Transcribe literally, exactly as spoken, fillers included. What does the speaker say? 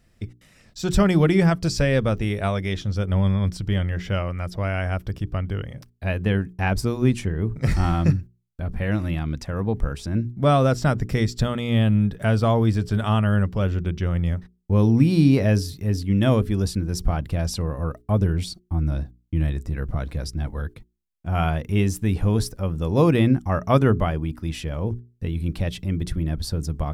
So, Tony, what do you have to say about the allegations that no one wants to be on your show, and that's why I have to keep on doing it? Uh, they're absolutely true. Um, apparently, I'm a terrible person. Well, that's not the case, Tony, and as always, it's an honor and a pleasure to join you. Well, Lee, as as you know, if you listen to this podcast or, or others on the United Theater Podcast Network, uh, is the host of The Load-In, our other bi-weekly show that you can catch in between episodes of Box